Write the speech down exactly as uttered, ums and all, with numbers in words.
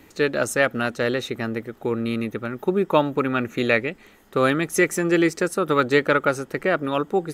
State আছে, আপনারা চাইলে সেখান থেকে কোড নিয়ে নিতে পারেন, খুবই কম পরিমাণ ফি লাগে। তো এমএক্সি এক্সচেঞ্জে লিস্ট আছে, অথবা যে কারো কাছে থেকে আপনি অল্প